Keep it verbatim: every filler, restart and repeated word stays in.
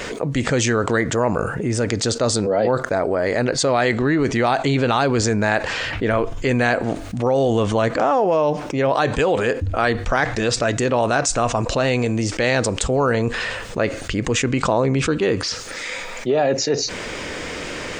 because you're a great drummer. He's like, it just doesn't right. work that way. And so I agree with you. I, even I was in that, you know, in that role of like, oh, well, you know, I built it. I practiced. I did all that stuff. I'm playing in these bands. I'm touring. Like, people should be calling me for gigs. Yeah, it's, it's,